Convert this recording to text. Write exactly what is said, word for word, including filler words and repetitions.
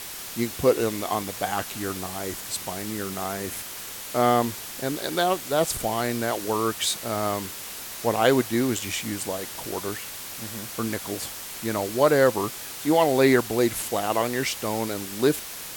You can put it on the, on the back of your knife, the spine of your knife, um, and, and that, that's fine, that works. Um, what I would do is just use like quarters mm-hmm. or nickels, you know, whatever. If you want to lay your blade flat on your stone and lift